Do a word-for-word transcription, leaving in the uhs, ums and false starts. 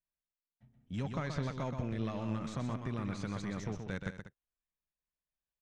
Jokaisella kaupungilla on sama tilanne sen asian suhteen, että